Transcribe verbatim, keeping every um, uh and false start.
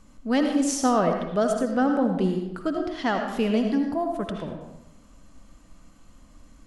When he saw it, Buster Bumblebee couldn't help feeling uncomfortable.